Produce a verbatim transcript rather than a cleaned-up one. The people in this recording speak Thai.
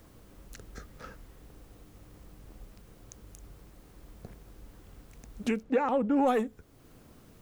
หยุดยาวด้วย